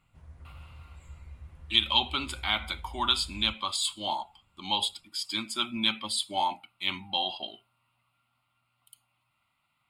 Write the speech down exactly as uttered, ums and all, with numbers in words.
It opens at the Cortes Nipa Swamp, the most extensive nipa swamp in Bohol.